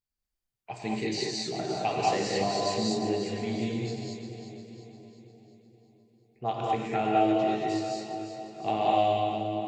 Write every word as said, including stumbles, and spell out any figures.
I think it's like about the same size as small and your mediums. Like I think our larges are